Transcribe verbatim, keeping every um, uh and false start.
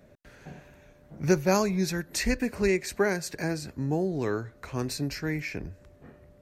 The values are typically expressed as molar concentration.